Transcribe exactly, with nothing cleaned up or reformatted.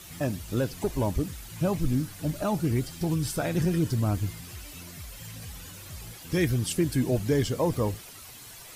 En L E D-koplampen helpen u om elke rit tot een stijlige rit te maken. Tevens vindt u op deze auto